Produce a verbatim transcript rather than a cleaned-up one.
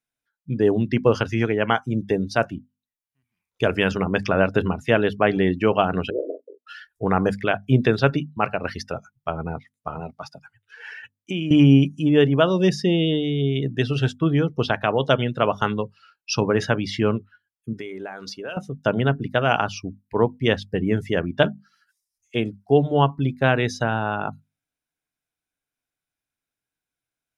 de un tipo de ejercicio que llama Intensati, que al final es una mezcla de artes marciales, baile, yoga, no sé, una mezcla. Intensati, marca registrada, para ganar, para ganar pasta también. Y, y derivado de, ese, de esos estudios, pues acabó también trabajando sobre esa visión de la ansiedad, también aplicada a su propia experiencia vital, el cómo aplicar esa